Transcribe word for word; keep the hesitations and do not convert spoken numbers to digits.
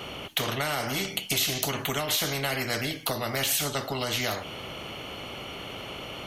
Tornà a Vic i s'incorporà al Seminari de Vic com a mestre de col·legial.